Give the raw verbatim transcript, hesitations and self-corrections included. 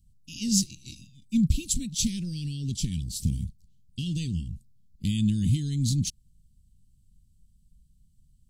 is impeachment chatter on all the channels today, all day long. And there are hearings and